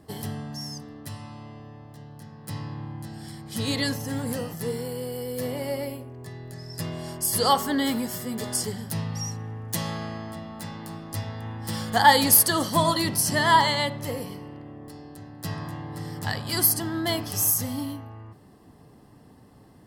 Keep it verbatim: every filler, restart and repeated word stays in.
Heating through your veins, softening your fingertips. I used to hold you tight there, I used to make you sing.